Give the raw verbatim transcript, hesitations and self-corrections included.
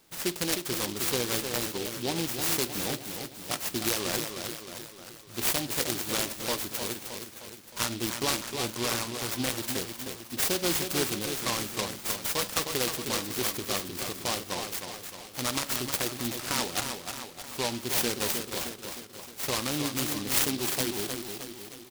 Two connectors on the servo cable. One is the signal, that's the yellow. The centre is red positive, and the black or brown is negative. The servos are driven at five volts. So I calculated my resistor value for five volts, and I'm actually taking power from the servo supply. So I'm only using a single cable